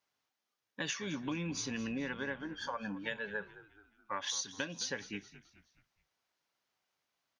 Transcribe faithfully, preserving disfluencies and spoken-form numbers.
Acu yewwin inselmen irebraben ffɣen mgal adabu, ɣef ssebba n tsertit-a?